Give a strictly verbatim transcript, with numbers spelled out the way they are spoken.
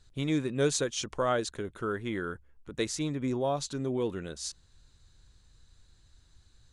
He knew that no such surprise could occur here, but they seemed to be lost in the wilderness.